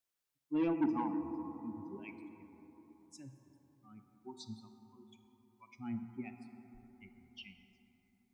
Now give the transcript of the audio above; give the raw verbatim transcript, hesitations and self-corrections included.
Lay on his arms and move his legs together, senseless, trying to force himself closer while trying to guess what the chains.